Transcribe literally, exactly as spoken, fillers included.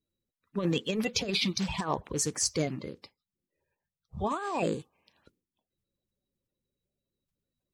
when the invitation to help was extended. Why?